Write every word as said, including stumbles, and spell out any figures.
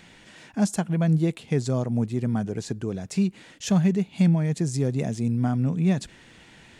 از تقریباً یک هزار مدیر مدارس دولتی شاهد حمایت زیادی از این ممنوعیت